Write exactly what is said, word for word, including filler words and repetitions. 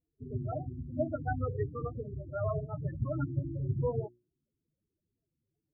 Yo tratando que solo se encontraba una persona como